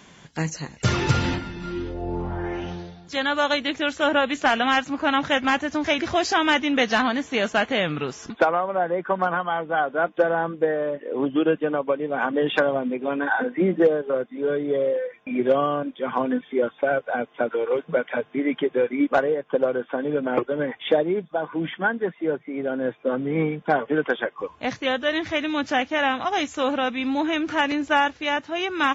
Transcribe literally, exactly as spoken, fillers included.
قطر. جناب آقای دکتر سهرابی سلام عرض میکنم خدمتتون. خیلی خوش آمدین به جهان سیاست امروز. سلام علیکم. من هم عرض ادب دارم به حضور جناب عالی و همه شنوندگان عزیز رادیوی ایران. جهان سیاست از تدارک و تدبیری که دارید برای اطلاع رسانی به مردم شریف و هوشمند سیاسی ایران اسلامی تقدیر و تشکر. اختیار دارین. خیلی متشکرم. آقای سهرابی، مهمترین ظرفیت‌های